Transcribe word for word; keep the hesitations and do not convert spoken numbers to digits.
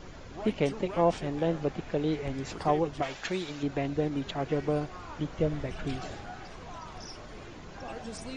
It can take off and land vertically and is powered by three independent rechargeable lithium batteries.